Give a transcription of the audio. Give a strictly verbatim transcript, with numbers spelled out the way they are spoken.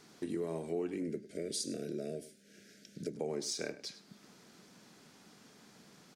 You are holding the person I love, the boy said.